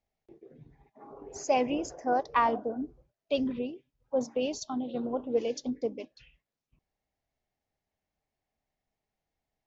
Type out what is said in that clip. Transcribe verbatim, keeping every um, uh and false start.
Severi's third album, "Tingri", was based on a remote village in Tibet.